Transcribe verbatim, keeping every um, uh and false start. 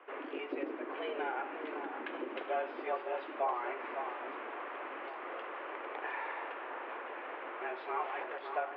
Use it to clean up. It does feel just fine. And it's not like there's stuff